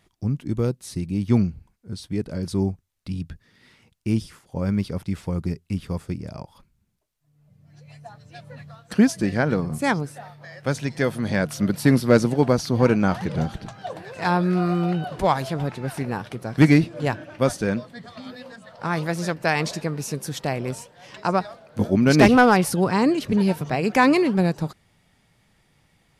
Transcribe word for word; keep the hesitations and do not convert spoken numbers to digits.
und über C G Jung. Es wird also deep. Ich freue mich auf die Folge. Ich hoffe, ihr auch. Grüß dich, hallo. Servus. Was liegt dir auf dem Herzen, beziehungsweise worüber hast du heute nachgedacht? Ähm, boah, ich habe heute über viel nachgedacht. Wirklich? Ja. Was denn? Ah, ich weiß nicht, ob der Einstieg ein bisschen zu steil ist. Aber warum denn nicht? Steigen wir mal so ein. Ich bin hier vorbeigegangen mit meiner Tochter.